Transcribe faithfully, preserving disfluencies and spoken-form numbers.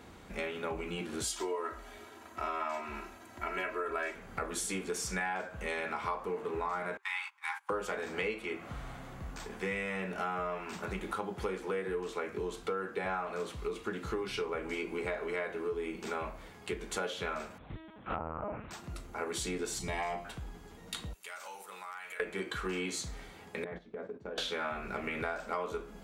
and you know we needed to score. Um, I remember like I received a snap and I hopped over the line. At first I didn't make it. Then um, I think a couple plays later it was like it was third down. It was it was pretty crucial. Like we we had we had to really you know get the touchdown. Um, I received a snap, got over the line, got a good crease, and actually got the touchdown. I mean that that was a